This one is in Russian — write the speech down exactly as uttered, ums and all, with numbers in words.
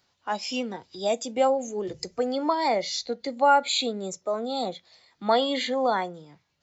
Афина, я тебя уволю. Ты понимаешь, что ты вообще не исполняешь мои желания?